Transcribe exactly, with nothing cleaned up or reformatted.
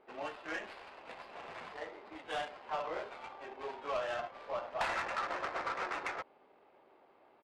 The moisture in. Okay, if you don't cover it, it will dry out quite fast.